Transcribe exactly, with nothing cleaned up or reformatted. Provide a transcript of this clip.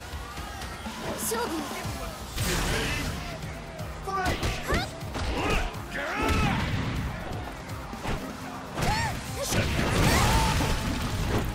勝負